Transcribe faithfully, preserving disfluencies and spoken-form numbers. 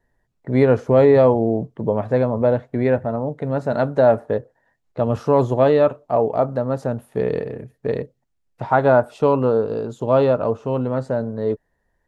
كبيرة شوية وبتبقى محتاجة مبالغ كبيرة، فأنا ممكن مثلا أبدأ في كمشروع صغير، أو أبدأ مثلا في في في حاجة، في شغل صغير، أو شغل مثلا